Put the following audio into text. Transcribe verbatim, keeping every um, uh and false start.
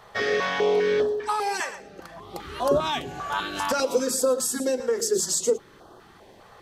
All right, time for this song, Cement Mix. It's a strip.